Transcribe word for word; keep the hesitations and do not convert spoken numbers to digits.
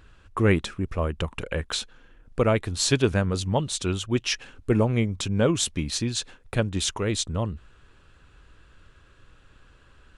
"Great," replied Doctor X, "but I consider them as monsters which, belonging to no species, can disgrace none."